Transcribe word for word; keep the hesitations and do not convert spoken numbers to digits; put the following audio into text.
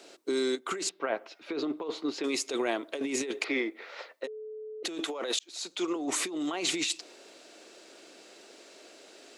uh, Chris Pratt fez um post no seu Instagram a dizer que oito horas se tornou o filme mais visto